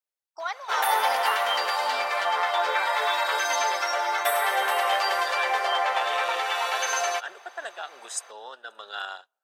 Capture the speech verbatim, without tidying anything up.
Kung ano nga ba talaga ang hinihiling ng Ano pa talaga ang gusto ng mga